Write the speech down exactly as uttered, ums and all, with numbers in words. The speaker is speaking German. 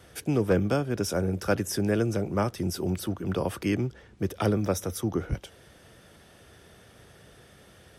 fünften November wird es einen traditionellen Sankt Martins-Umzug im Dorf geben, mit allem, was dazugehört.